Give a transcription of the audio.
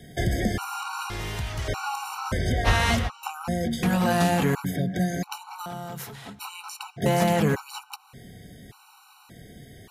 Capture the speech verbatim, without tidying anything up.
Your letter of better.